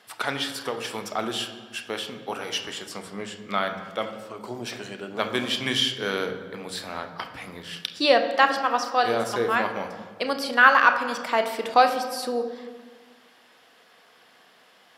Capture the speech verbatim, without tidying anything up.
Kann ich jetzt, glaube ich, für uns alle sprechen? Oder ich spreche jetzt nur für mich? Nein. Dann, voll komisch geredet. Ne? Dann bin ich nicht äh, emotional abhängig. Hier, darf ich mal was vorlesen? Ja, safe, nochmal? Mach mal. Emotionale Abhängigkeit führt häufig zu